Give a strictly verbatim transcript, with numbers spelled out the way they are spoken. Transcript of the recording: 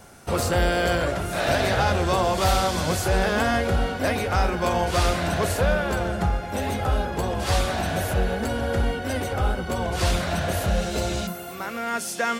حسین ای اربابم حسین ای اربابم حسین ای اربابم حسین ای اربابم حسین من هستم